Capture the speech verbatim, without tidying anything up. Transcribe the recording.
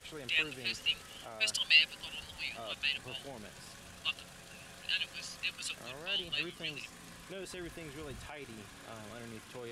Actually improving uh, uh, performance. Alrighty, everything's, notice everything's really tidy um, underneath Toyota.